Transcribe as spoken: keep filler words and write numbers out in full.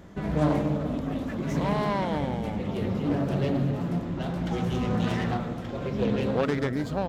ก็อีกสิ่งเป็นเกียรติที่เราจะเล่นณเวทีแห่งนี้นะครับก็ไม่เคยเล่นโอ้เด็กๆนี่ชอบ